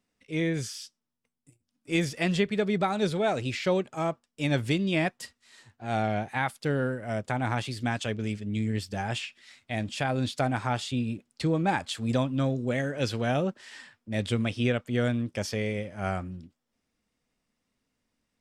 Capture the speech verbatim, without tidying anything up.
is is N J P W bound as well. He showed up in a vignette uh, after uh, Tanahashi's match, I believe, in New Year's Dash, and challenged Tanahashi to a match. We don't know where as well. Medyo mahirap yun kasi um,